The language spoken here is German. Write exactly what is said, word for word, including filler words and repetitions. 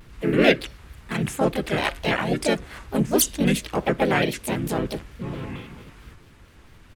Blöd, antwortete der Alte und wusste nicht, ob er beleidigt sein sollte.